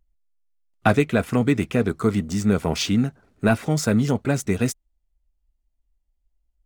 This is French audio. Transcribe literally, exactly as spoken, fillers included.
Avec la flambée des cas de covid dix-neuf en Chine, la France a mis en place des restrictions